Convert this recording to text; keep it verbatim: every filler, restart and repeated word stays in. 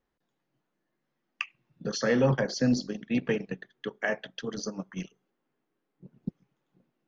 The silo has since been repainted to add to tourism appeal.